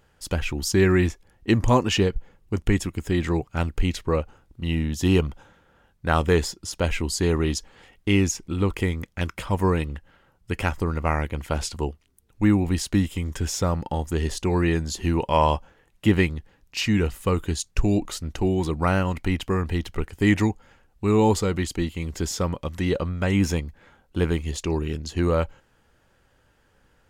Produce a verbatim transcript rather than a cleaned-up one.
special series in partnership with Peterborough Cathedral and Peterborough Museum. Now, this special series is looking and covering the Catherine of Aragon Festival. We will be speaking to some of the historians who are giving Tudor-focused talks and tours around Peterborough and Peterborough Cathedral. We'll also be speaking to some of the amazing living historians who are